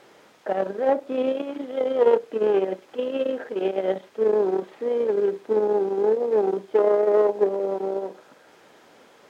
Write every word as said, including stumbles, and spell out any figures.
Каратирский Христу сыпу сёго,